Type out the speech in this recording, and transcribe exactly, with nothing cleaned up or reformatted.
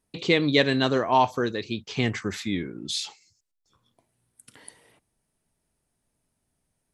make him yet another offer that he can't refuse.